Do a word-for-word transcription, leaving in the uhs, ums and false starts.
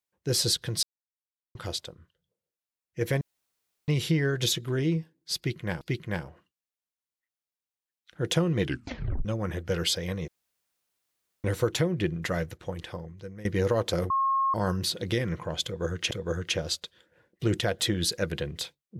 This is custom. If any here disagree, speak now. Speak now. Her tone made it. No one had better say anything. And if her tone didn't drive the point home, then maybe Rota, arms again crossed over her, ch- over her chest, blue tattoos evident,